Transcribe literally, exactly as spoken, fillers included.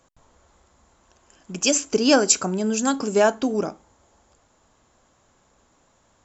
где стрелочка мне нужна клавиатура